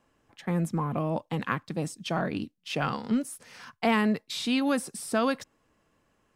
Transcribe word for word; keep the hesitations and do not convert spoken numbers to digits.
trans model and activist Jari Jones. And she was so excited